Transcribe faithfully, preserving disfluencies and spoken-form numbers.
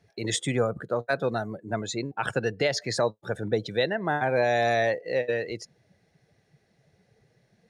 in de studio heb ik het altijd wel naar, naar mijn zin. Achter de desk is het altijd nog even een beetje wennen, maar uh, uh, it's